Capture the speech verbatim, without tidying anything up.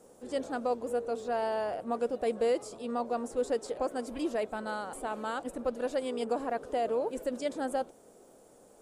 Wdzięczna Bogu za to, że mogę tutaj być i mogłam słyszeć, poznać bliżej Pana Sama. Jestem pod wrażeniem Jego charakteru. Jestem wdzięczna za to,